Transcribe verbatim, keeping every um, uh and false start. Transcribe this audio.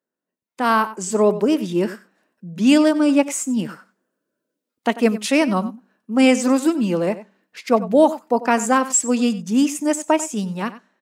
та зробив їх білими, як сніг. Таким чином, ми зрозуміли, що Бог показав своє дійсне спасіння